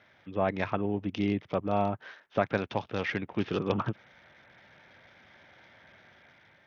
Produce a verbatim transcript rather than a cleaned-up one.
und sagen: „Ja, hallo, wie geht's, bla bla. Sag deiner Tochter schöne Grüße“ oder so was.